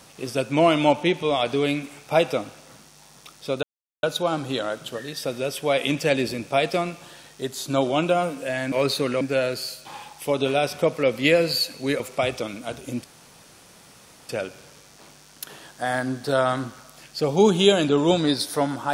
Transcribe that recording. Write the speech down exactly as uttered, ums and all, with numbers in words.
is that more and more people are doing Python. So that, that's why I'm here, actually. So that's why Intel is in Python. It's no wonder, and also for the last couple of years, we have Python at Intel. And um, so who here in the room is from high